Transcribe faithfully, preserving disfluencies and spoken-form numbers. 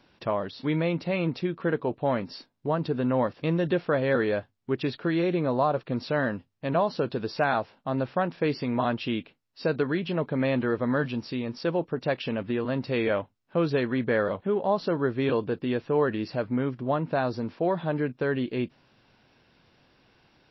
Tars. We maintain two critical points, one to the north in the Difra area, which is creating a lot of concern, and also to the south, on the front facing Monchique, said the Regional Commander of Emergency and Civil Protection of the Alentejo, Jose Ribeiro, who also revealed that the authorities have moved one thousand four hundred thirty-eight